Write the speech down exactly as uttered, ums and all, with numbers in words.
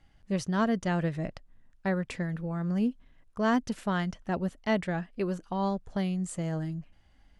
"There's not a doubt of it," I returned warmly, glad to find that with Edra it was all plain sailing.